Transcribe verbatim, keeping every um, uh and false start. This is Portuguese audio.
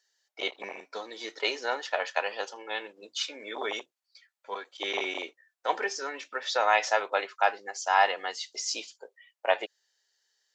em torno de três anos, cara, os caras já estão ganhando vinte mil aí, porque estão precisando de profissionais, sabe, qualificados nessa área mais específica, para